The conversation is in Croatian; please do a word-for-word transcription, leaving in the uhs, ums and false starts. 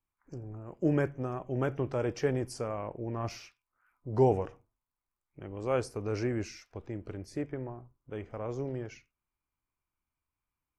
umetna, umetnuta rečenica u naš govor, nego zaista da živiš po tim principima, da ih razumiješ